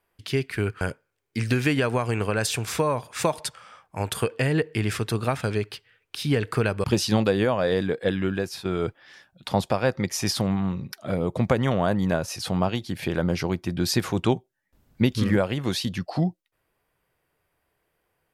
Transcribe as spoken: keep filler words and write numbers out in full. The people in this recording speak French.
que euh, il devait y avoir une relation fort, forte entre elle et les photographes avec qui elle collabore. Précisons d'ailleurs, elle, elle le laisse euh, transparaître, mais que c'est son euh, compagnon, hein, Nina, c'est son mari qui fait la majorité de ses photos, mais qui mmh. lui arrive aussi du coup